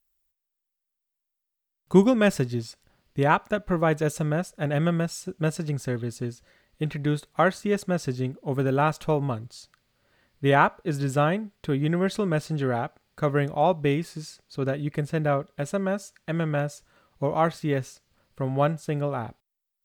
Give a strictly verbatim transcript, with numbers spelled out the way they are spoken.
Google Messages, the app that provides S M S and M M S messaging services, introduced R C S messaging over the last twelve months. The app is designed to a universal messenger app covering all bases so that you can send out S M S, M M S, or R C S from one single app.